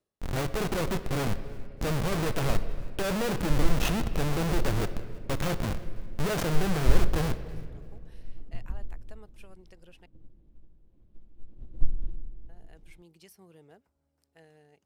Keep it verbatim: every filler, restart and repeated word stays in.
Hypertrophic neuron संभाव्यतः Turner सिंड्रोमशी संबंधित आहेत. तथापि या संबंधावर कोण ale tak, temat przewodni tegorocznego brzmi, gdzie są Rymy.